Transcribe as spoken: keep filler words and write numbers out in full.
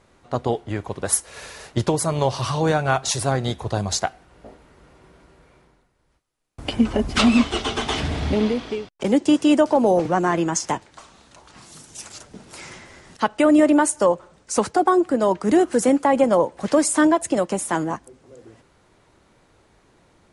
だということです。伊藤さんの母親が取材に答えました。警察に呼んでって エヌティーティー ドコモを上回りました。発表によりますと、ソフトバンクのグループ全体での今年さんがつ期の決算は